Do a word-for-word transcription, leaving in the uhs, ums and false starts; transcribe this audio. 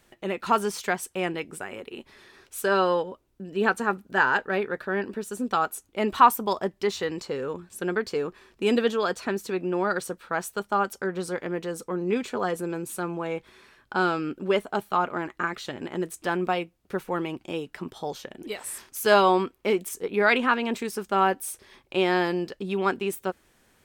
and it causes stress and anxiety. So you have to have that, right? Recurrent and persistent thoughts. And possible addition to, so number two, the individual attempts to ignore or suppress the thoughts, urges, or images, or neutralize them in some way um, with a thought or an action. And it's done by performing a compulsion. Yes. So it's, you're already having intrusive thoughts, and you want these th-